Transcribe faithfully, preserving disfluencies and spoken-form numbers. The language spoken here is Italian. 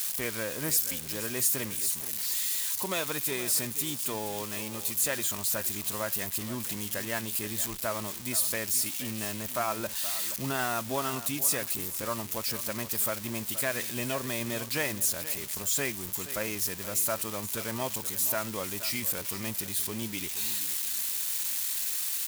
per respingere l'estremismo. Come avrete sentito, nei notiziari sono stati ritrovati anche gli ultimi italiani che risultavano dispersi in Nepal. Una buona notizia che però non può certamente far dimenticare l'enorme emergenza che prosegue in quel paese devastato da un terremoto che, stando alle cifre attualmente disponibili,